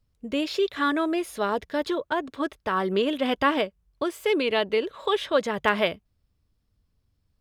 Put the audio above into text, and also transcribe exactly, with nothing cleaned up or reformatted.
देशी खानों में स्वाद का जो अद्भुत ताल मेल रहता है उससे मेरा दिल खुश हो जाता है।